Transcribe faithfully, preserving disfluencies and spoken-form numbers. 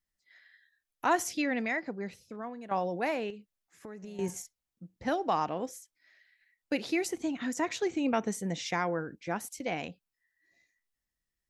Us here in America, we're throwing it all away for these yeah. pill bottles. But here's the thing. I was actually thinking about this in the shower just today.